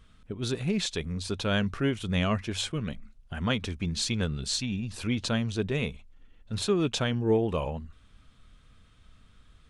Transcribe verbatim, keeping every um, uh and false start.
It was at Hastings that I improved in the art of swimming. I might have been seen in the sea three times a day, and so the time rolled on.